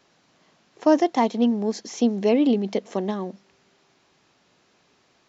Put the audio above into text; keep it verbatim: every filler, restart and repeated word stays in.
further tightening moves seem very limited for now.